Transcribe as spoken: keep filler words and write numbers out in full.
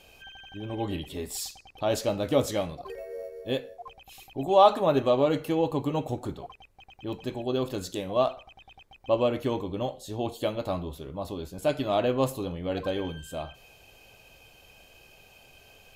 犬のこぎりケチ。大使館だけは違うのだ。え、ここはあくまでババル共和国の国土。よってここで起きた事件は、ババル共和国の司法機関が担当する。まあそうですね。さっきのアレバストでも言われたようにさ、